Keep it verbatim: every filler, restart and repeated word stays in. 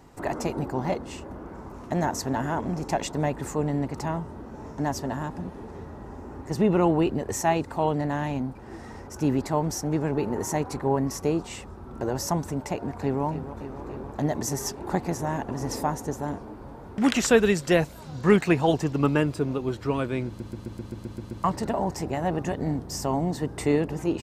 I've got a technical hitch, and that's when it happened. He touched the microphone and the guitar, and that's when it happened. Because we were all waiting at the side, Colin and I and Stevie Thompson, we were waiting at the side to go on stage, but there was something technically wrong, and it was as quick as that, it was as fast as that. Would you say that his death brutally halted the momentum that was driving? Altered it altogether. We'd written songs, we'd toured with each